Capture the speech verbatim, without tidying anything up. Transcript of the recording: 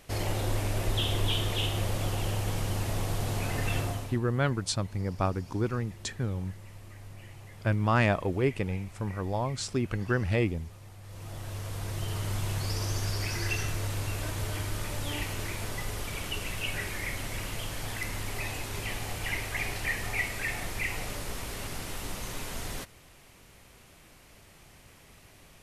He remembered something about a glittering tomb and Maya awakening from her long sleep in Grimhagen.